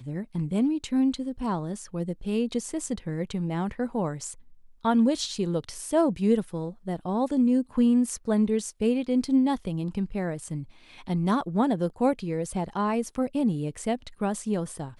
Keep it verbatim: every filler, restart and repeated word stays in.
and then returned to the palace, where the page assisted her to mount her horse, on which she looked so beautiful that all the new queen's splendors faded into nothing in comparison, and not one of the courtiers had eyes for any except Graciosa.